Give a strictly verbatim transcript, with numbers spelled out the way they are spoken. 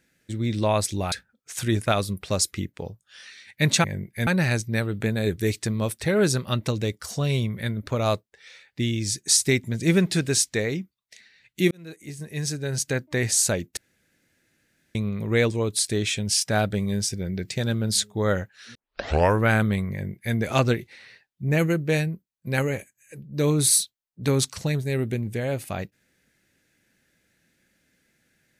We lost like three thousand plus people. And China, and China has never been a victim of terrorism until they claim and put out these statements. Even to this day, even the incidents that they cite, railroad station stabbing incident, the Tiananmen Square ramming, and, and the other, never been, never, those, those claims never been verified.